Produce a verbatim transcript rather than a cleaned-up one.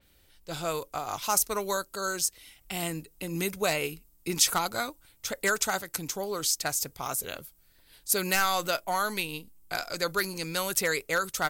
the ho- uh, hospital workers, and in Midway in Chicago, tra- air traffic controllers tested positive. So now the Army, uh, they're bringing in military air traffic